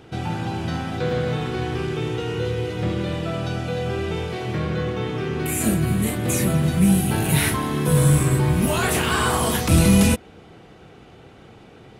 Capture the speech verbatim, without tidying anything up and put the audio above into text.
Submit to me. Mortal!